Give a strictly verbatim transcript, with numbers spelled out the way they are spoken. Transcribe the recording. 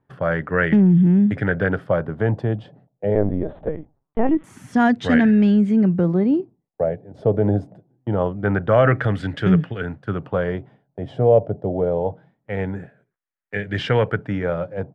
identify a grape. Mm-hmm. It can identify the vintage and the estate. That is such right. an amazing ability. Right. And so then his, you know, then the daughter comes into mm. the pl- into the play. They show up at the will, and they show up at the uh, at